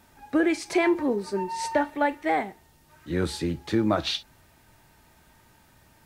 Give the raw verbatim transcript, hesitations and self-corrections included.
Buddhist temples and stuff like that. You'll see too much